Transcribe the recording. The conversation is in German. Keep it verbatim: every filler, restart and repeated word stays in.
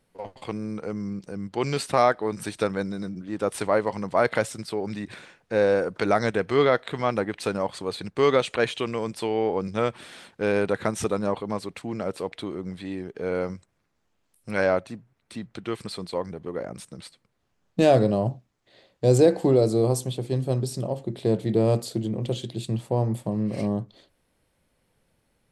Wochen im, im Bundestag und sich dann, wenn in jeder zwei Wochen im Wahlkreis sind, so um die äh, Belange der Bürger kümmern. Da gibt es dann ja auch sowas wie eine Bürgersprechstunde und so. Und ne, äh, da kannst du dann ja auch immer so tun, als ob du irgendwie, äh, naja, die, die Bedürfnisse und Sorgen der Bürger ernst nimmst. Ja, genau. Ja, sehr cool. Also hast mich auf jeden Fall ein bisschen aufgeklärt wieder zu den unterschiedlichen Formen von äh,